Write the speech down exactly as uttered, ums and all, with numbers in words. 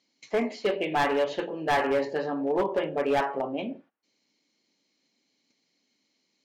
L'assistència primària o secundària es desenvolupa invariablement?